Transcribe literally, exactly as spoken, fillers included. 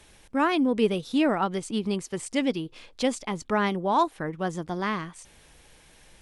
Brian will be the hero of this evening's festivity, just as Brian Walford was of the last.